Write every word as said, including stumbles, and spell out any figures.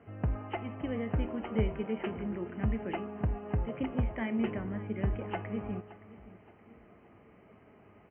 इसकी वजह से कुछ देर के लिए शूटिंग रोकना भी पड़ी, लेकिन इस टाइम इस ड्रामा सीरियल के आखिरी सीन